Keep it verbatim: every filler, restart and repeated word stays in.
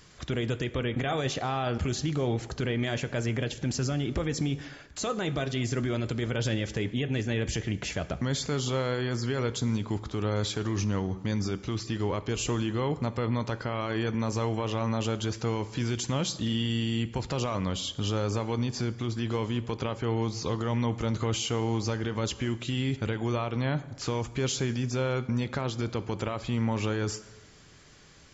w której do tej pory grałeś, a plus ligą, w której miałeś okazję grać w tym sezonie i powiedz mi, co najbardziej zrobiło na tobie wrażenie w tej jednej z najlepszych lig świata? Myślę, że jest wiele czynników, które się różnią między plus ligą a pierwszą ligą. Na pewno taka jedna zauważalna rzecz jest to fizyczność i powtarzalność, że zawodnicy plus ligowi potrafią z ogromną prędkością zagrywać piłki regularnie, co w pierwszej lidze nie każdy to potrafi, może jest